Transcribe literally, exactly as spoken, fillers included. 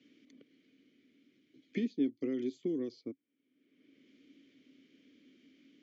песня про лису роса